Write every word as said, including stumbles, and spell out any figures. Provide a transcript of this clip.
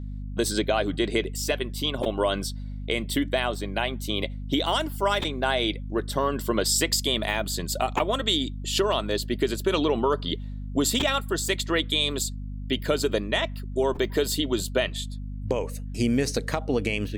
This is a guy who did hit seventeen home runs in two thousand nineteen. He, on Friday night, returned from a six-game absence. I, I want to be sure on this because it's been a little murky. Was he out for six straight games because of the neck or because he was benched? Both. He missed a couple of games